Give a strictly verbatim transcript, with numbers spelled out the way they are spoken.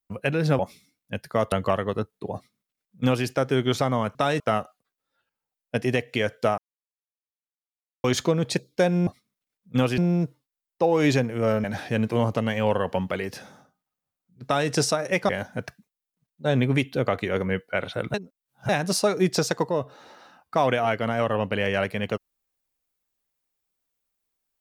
edellisen että kautta karkotettua. No siis täytyy kyllä sanoa, että, että, että itsekin, että olisiko nyt sitten no siis toisen yön, ja nyt unohtan ne Euroopan pelit. Tai itse asiassa eka, että näin niin kuin vittu ekakin aika myy perseelle. Eihän tuossa itse asiassa koko kauden aikana Euroopan pelien jälkeen, niin